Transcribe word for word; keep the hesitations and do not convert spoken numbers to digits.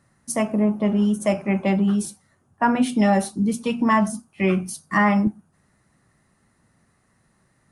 secretary, secretaries, commissioners, district magistrates, and